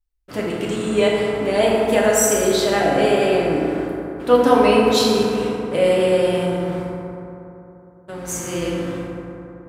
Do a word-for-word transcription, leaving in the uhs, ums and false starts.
muita alegria, né? Que ela seja é, totalmente, é, vamos dizer,